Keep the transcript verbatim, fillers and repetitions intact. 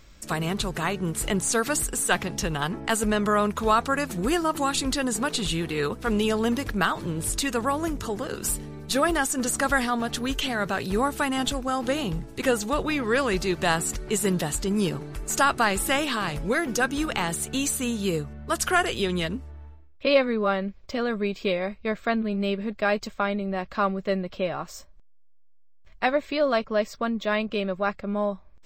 Financial guidance and service second to none. As a member-owned cooperative, we love Washington as much as you do, from the Olympic Mountains to the rolling Palouse. Join us and discover how much we care about your financial well-being, because what we really do best is invest in you. Stop by, say hi. We're W S E C U. Let's credit union. Hey everyone, Taylor Reed here, your friendly neighborhood guide to finding that calm within the chaos. Ever feel like life's one giant game of whack-a-mole?